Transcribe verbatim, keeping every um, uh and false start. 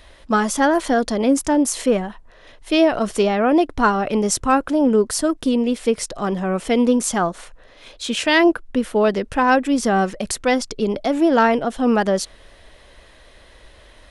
Marcella felt an instant's fear. Fear of the ironic power in the sparkling look so keenly fixed on her offending self. She shrank before the proud reserve expressed in every line of her mother's